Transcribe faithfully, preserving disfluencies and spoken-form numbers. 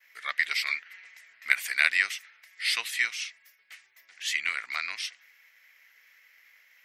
Rápido son mercenarios, socios, si no hermanos,